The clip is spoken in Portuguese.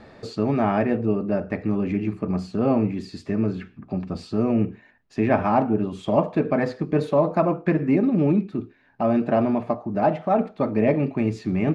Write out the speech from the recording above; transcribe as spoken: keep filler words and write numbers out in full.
na área do, da tecnologia de informação, de sistemas de computação, seja hardware ou software, parece que o pessoal acaba perdendo muito ao entrar numa faculdade. Claro que tu agrega um conhecimento,